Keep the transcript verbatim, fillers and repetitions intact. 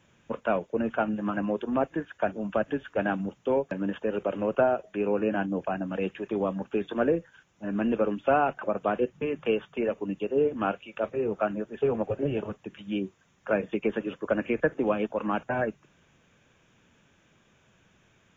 murtaa'u kun kan mana mootummaattis kan dhuunfaattis kanaan murtoo ministeerri barnootaa biiroolee naannoo faana mareechuutiin waan murteessu malee manni barumsaa akka barbaadetti teestiidha kun jedhee maarkii qabee yookaan hir'isee uma godhee yeroo itti biyyi kiraayisii keessa jirtu kana keessatti waa'ee qormaataa